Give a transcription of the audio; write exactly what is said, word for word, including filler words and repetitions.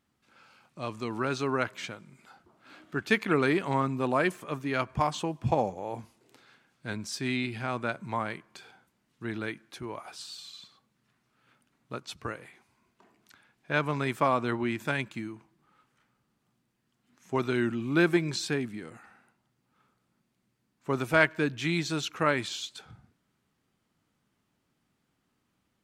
of the resurrection, particularly on the life of the Apostle Paul, and see how that might relate to us. Let's pray. Heavenly Father, we thank you for the living Savior, for the fact that Jesus Christ